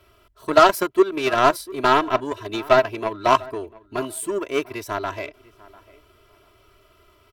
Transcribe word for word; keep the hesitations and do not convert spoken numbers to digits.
خلاصۃ المیراث امام ابو حنیفہ رحمہ اللہ کو منسوب ایک رسالہ ہے۔